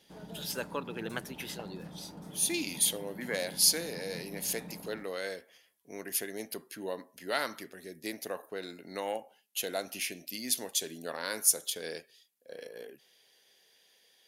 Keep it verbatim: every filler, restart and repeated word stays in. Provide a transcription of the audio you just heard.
Tu sei d'accordo che le matrici siano diverse? Sì, sono diverse e in effetti quello è un riferimento più, am- più ampio perché dentro a quel no c'è l'antiscientismo, c'è l'ignoranza, c'è eh,